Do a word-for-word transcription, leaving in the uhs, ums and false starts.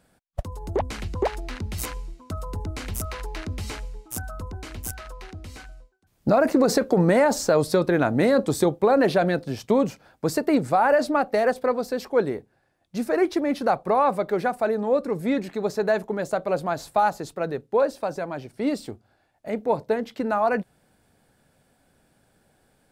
Na hora que você começa o seu treinamento, o seu planejamento de estudos, você tem várias matérias para você escolher. Diferentemente da prova, que eu já falei no outro vídeo que você deve começar pelas mais fáceis para depois fazer a mais difícil, é importante que na hora de